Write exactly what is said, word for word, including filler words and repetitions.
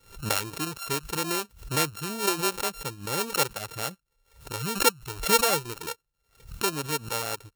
banking क्षेत्र में मैं जिन लोगों का सम्मान करता था, वहीं जब धोखेबाज निकले तो मुझे बड़ा